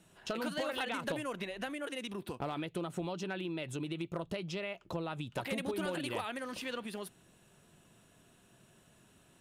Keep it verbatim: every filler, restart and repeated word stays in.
C'hanno un cuore legato. Dammi un ordine, dammi un ordine di brutto. Allora, metto una fumogena lì in mezzo, mi devi proteggere con la vita. Ok, tu ne butto un'altra di qua, almeno non ci vedono più, siamo...